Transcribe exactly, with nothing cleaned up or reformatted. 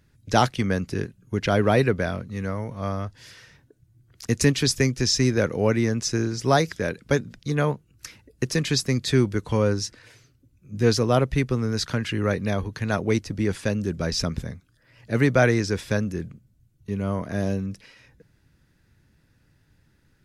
document it, which I write about, you know. Uh, it's interesting to see that audiences like that. But, you know, it's interesting, too, because there's a lot of people in this country right now who cannot wait to be offended by something. Everybody is offended, you know, and